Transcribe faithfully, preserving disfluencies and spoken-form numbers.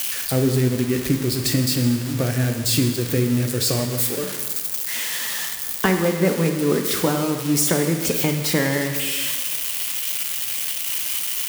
I was able to get people's attention by having shoes that they never saw before. I read that when you were twelve, you started to enter